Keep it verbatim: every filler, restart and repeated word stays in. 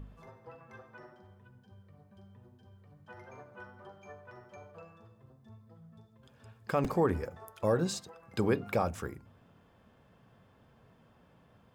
Concordia. Artist, DeWitt Godfrey.